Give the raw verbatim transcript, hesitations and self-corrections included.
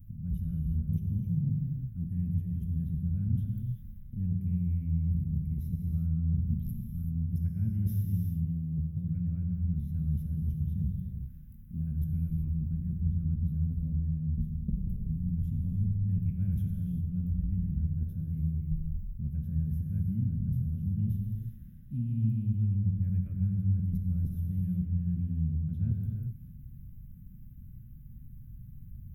baixa postos, entenem que són responsabilitats ciutadans. En el que, el que sí que van, van destacar és el poc relevant que és la baixa del dos per cent. Ja després la meva companya pues, ja matisarà un poc el, el número si vol, perquè clar, això està vinculat òbviament a la taxa de, la taxa de reciclatge, la taxa de basures, i bueno, el que ha recalcat és el mateix que va exposar el plenari passat.